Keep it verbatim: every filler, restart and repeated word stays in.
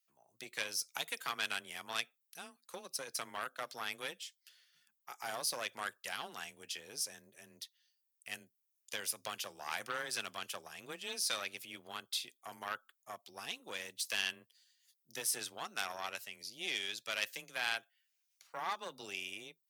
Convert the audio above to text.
because I could comment on YAML like, oh, cool, it's a, it's a markup language. I also like markdown languages, and and and there's a bunch of libraries and a bunch of languages. So like if you want to, a markup language, then this is one that a lot of things use. But I think that probably